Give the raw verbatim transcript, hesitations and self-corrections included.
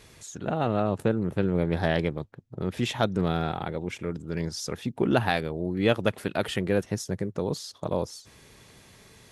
بس لا لا، فيلم فيلم جميل هيعجبك. مفيش حد ما عجبوش لورد اوف ذا رينجز الصراحه، في كل حاجه، وبياخدك في الاكشن كده تحس انك انت بص خلاص.